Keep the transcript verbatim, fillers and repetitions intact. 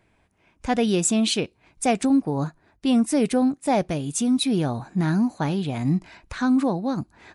他的野心是在中国，并最终在北京具有南怀仁、汤若望